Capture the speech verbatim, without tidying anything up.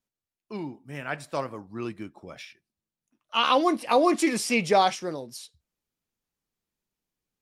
Ooh, man, I just thought of a really good question. I, I want I want you to see Josh Reynolds